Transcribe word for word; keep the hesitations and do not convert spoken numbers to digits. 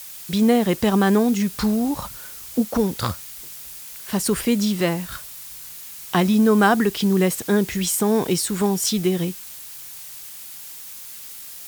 binaire et permanent du pour ou contre, face aux faits divers, à l'innommable qui nous laisse impuissants et souvent sidérés.